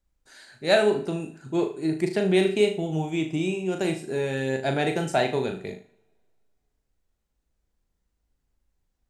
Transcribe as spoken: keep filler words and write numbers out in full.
यार वो तुम वो क्रिश्चियन बेल की एक वो मूवी थी, वो था इस अमेरिकन साइको करके।